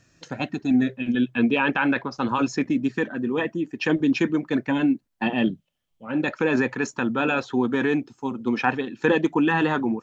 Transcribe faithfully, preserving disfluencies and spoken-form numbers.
في حته ان ان الانديه، انت عندك مثلا هال سيتي دي فرقه دلوقتي في تشامبيون شيب يمكن كمان اقل، وعندك فرقه زي كريستال بالاس وبيرنتفورد ومش عارف ايه، الفرقه دي كلها لها جمهور.